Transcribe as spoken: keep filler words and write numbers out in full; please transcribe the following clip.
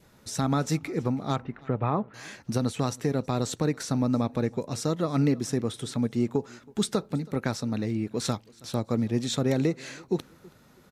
सामाजिक एवं आर्थिक प्रभाव, जनस्वास्थ्य र पारस्परिक सम्बन्धमा परेको असर र अन्य विषयवस्तु समेटिएको पुस्तक पनि प्रकाशनमा ल्याइएको छ। सहकर्मी रेजी सर्यालले उक्त